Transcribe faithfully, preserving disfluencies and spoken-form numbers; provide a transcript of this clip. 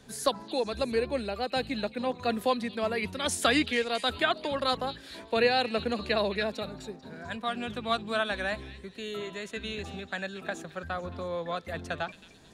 सबको, मतलब मेरे को लगा था कि लखनऊ कंफर्म जीतने वाला है, इतना सही खेल रहा था, क्या तोड़ रहा था, पर यार लखनऊ क्या हो गया अचानक से। अनफॉर्चुनेट तो बहुत बुरा लग रहा है, क्योंकि जैसे भी सेमीफाइनल का सफर था वो तो बहुत ही अच्छा था,